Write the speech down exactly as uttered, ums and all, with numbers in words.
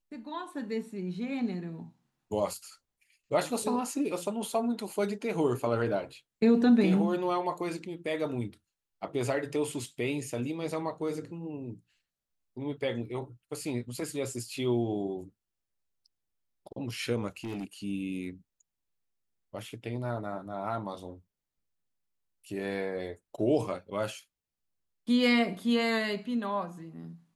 Você gosta desse gênero? Gosto. Eu acho que eu só não, Eu, assi- eu só não sou muito fã de terror, falar a verdade. eu Terror também. não é uma coisa que me pega muito. Apesar de ter o suspense ali, mas é uma coisa que não, não me pega. Eu, tipo assim, não sei se você já assistiu. Como chama aquele que. Eu acho que tem na, na, na Amazon, que é Corra, eu acho. Que é, que é hipnose, né?